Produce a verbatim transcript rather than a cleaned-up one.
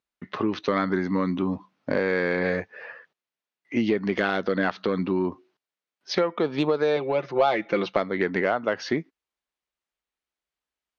proof τον αντρισμό του ε, ή γενικά τον εαυτόν του σε οποιοδήποτε worldwide τέλος πάντων γενικά, εντάξει.